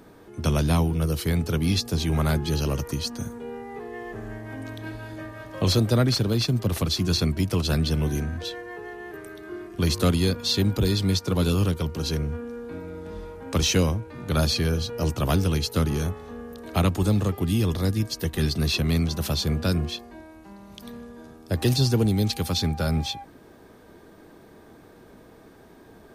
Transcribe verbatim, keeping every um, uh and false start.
de la llauna de fer entrevistes i homenatges a l'artista. Els centenaris serveixen per farcir de sentit els anys anodins. La història sempre és més treballadora que el present. Per això, gràcies al treball de la història, ara podem recollir els rèdits d'aquells naixements de fa cent anys. Aquells esdeveniments que fa cent anys